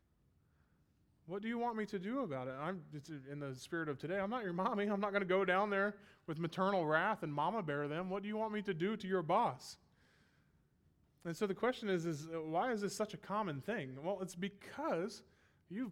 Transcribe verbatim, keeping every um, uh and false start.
What do you want me to do about it? I'm it's in the spirit of today. I'm not your mommy. I'm not going to go down there with maternal wrath and mama bear them. What do you want me to do to your boss? And so the question is, is why is this such a common thing? Well, it's because you've